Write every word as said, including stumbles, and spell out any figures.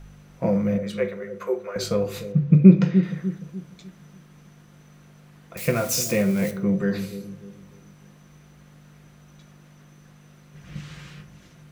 Oh man, he's making me poke myself. I cannot stand that goober.